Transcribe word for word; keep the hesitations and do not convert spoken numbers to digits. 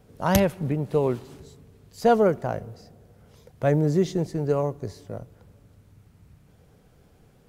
I have been told several times by musicians in the orchestra,